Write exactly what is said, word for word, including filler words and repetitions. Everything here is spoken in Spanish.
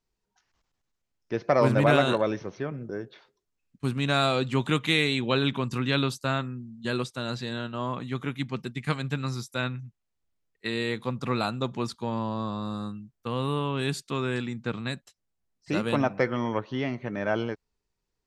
Que es para Pues donde va la mira, globalización, de hecho. pues mira, yo creo que igual el control ya lo están, ya lo están haciendo, ¿no? Yo creo que hipotéticamente nos están eh, controlando, pues con todo esto del internet, Sí, con la ¿saben? tecnología en general